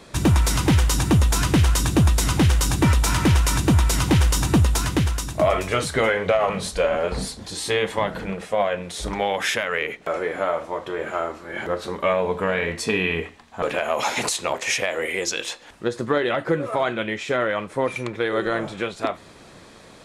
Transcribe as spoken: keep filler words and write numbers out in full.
I'm just going downstairs to see if I can find some more sherry. What do we have? What do we have? We have got some Earl Grey tea. But hell, it's not sherry, is it? Mister Brady, I couldn't find any sherry. Unfortunately, we're going to just have